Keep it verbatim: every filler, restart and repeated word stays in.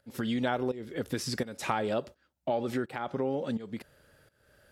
for you, Natalie, if, if this is going to tie up all of your capital and you'll be